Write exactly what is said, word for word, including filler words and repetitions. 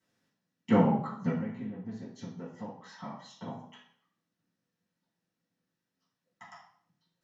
Dog, the regular visits of the fox have stopped.